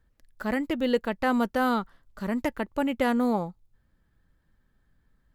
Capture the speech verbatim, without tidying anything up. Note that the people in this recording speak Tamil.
கரண்ட் பில் கட்டாம தான் கரண்ட்ட கட் பண்ணிட்டானோ?